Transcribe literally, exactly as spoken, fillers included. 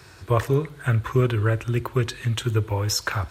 bottle and pour the red liquid into the boy's cup.